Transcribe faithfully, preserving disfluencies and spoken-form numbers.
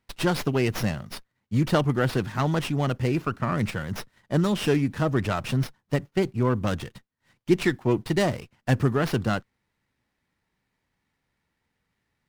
just the way it sounds. You tell Progressive how much you want to pay for car insurance, and they'll show you coverage options that fit your budget. Get your quote today at progressive dot com.